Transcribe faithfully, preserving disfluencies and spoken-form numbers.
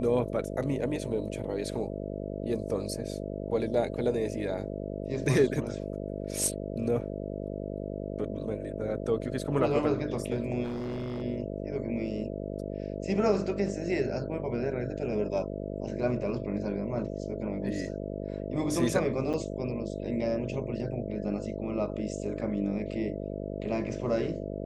No, parce, a mí, a mí eso me da mucha rabia. Es como, ¿y entonces? ¿Cuál es la, cuál es la necesidad? Y es por de- eso, por eso. de- No, maldita Tokio, que es como la Pero sabes que Tokio es protagonista. muy... Siento que es muy... Sí, pero siento que este sí es, hace como el papel de rebelde, pero de verdad. Hace que la mitad de los planes salgan mal. Es lo que no me gusta. Sí, Y me gusta sí, mucho sa- también cuando los, cuando los engañan mucho a la policía, como que les dan así como la pista, el camino de que crean que es por ahí.